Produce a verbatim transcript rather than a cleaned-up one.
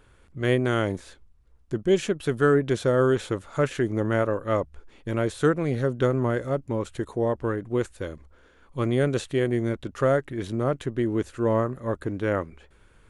May ninth. The bishops are very desirous of hushing the matter up, and I certainly have done my utmost to cooperate with them, on the understanding that the tract is not to be withdrawn or condemned.